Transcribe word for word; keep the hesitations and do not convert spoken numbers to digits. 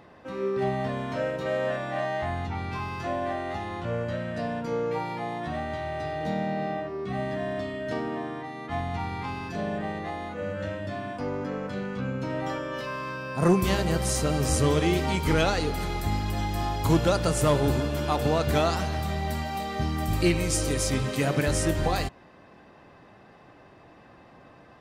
Румянятся зори, играют, куда-то зовут облака, и листья сентября сыпают.